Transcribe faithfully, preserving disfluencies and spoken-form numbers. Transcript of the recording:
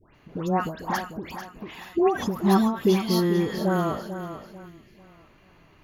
主要的差距，因为其他其实呃。